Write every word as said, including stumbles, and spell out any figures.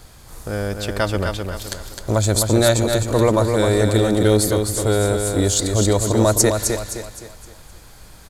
Ciekawy mecz. Właśnie wspomniałeś o tych problemach Jagiellonii Białystok, jeśli chodzi o formację.